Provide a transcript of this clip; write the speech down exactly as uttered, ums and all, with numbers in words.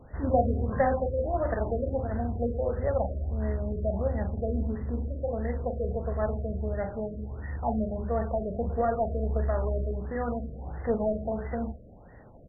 y la dificultad que tenemos a través de que tenemos un pleito de quiebra eh, también, así que hay injusticia con esto que hay que tomar en consideración al momento de establecer cuál va a ser ese pago de pensiones, que no entonces